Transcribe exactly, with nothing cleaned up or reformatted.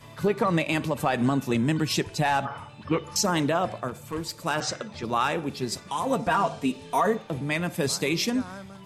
Click on the Amplified Monthly Membership tab. Get signed up. Our first class of July, which is all about the art of manifestation.